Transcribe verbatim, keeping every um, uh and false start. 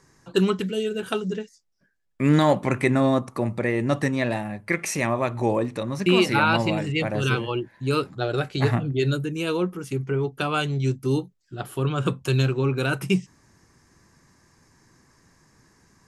¿El multiplayer del Halo tres? No, porque no compré, no tenía la, creo que se llamaba Gold, o no sé cómo Sí, se ah, sí, en llamaba ese tiempo para era hacer. Gol. Yo, la verdad es que yo Ajá. también no tenía Gol, pero siempre buscaba en YouTube la forma de obtener Gol gratis.